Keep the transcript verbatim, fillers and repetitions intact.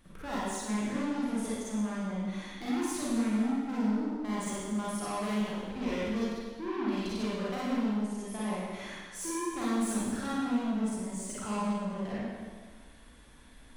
press right now because it's in London, and Mister Vernon, who, as it must already have appeared, looked eagerly to hear whatever news desired, soon found some commonweal business to call him thither.